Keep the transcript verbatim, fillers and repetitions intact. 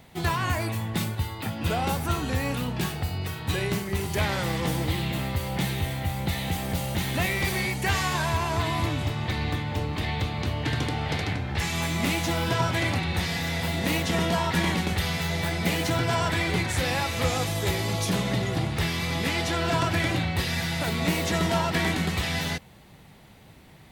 Night, love a little, lay me down, lay me down. I need your loving, I need your loving, I need your loving, it's everything to me. I need your loving, I need your loving.